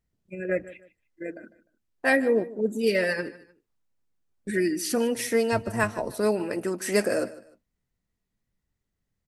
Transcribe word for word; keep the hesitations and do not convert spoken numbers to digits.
听着吃的，但是我估计就是生吃应该不太好，所以我们就直接给它